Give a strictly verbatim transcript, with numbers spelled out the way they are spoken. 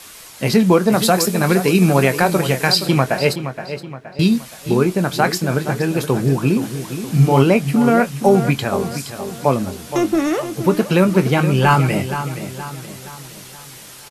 Εσείς μπορείτε να ψάξετε και να βρείτε ή μοριακά τροχιακά σχήματα ή μπορείτε να ψάξετε να βρείτε, αν θέλετε, στο Google Molecular Orbitals. Όλα μαζί. Οπότε πλέον, παιδιά, μιλάμε.